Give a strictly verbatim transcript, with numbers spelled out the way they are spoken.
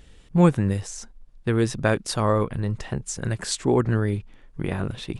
More than this, there is about sorrow an intense and extraordinary reality.